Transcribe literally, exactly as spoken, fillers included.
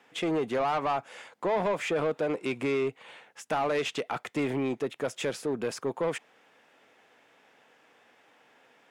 Čejně dělává, koho všeho ten Iggy, stále ještě aktivní, teďka s čerstvou deskou, koho všeho